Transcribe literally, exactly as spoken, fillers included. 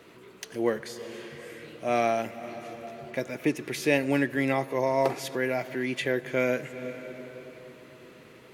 It works. Uh, got that fifty percent wintergreen alcohol sprayed after each haircut.